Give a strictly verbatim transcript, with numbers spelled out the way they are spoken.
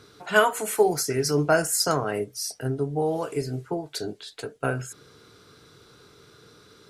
Powerful forces on both sides, and the war is important to both.